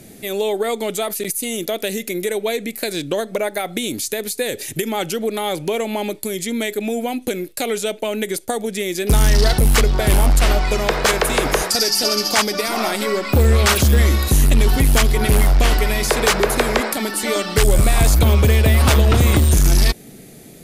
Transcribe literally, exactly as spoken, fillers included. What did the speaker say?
And Lil Rel gonna drop sixteen. Thought that he can get away because it's dark, but I got beams. Step step. Did my dribble, now it's blood on mama queens. You make a move, I'm putting colors up on niggas' purple jeans. And I ain't rapping for the band, I'm trying to put on for the team. Try to tell him calm me down, now he reported on the screen. And if we funkin', then we funkin', ain't shit in between. We coming to your door with mask on, but it ain't Halloween.